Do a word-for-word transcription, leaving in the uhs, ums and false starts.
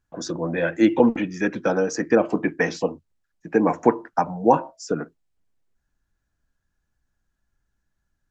au secondaire. Et comme je disais tout à l'heure, c'était la faute de personne. C'était ma faute à moi seul.